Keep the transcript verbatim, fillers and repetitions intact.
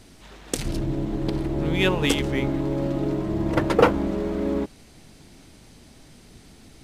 We are leaving.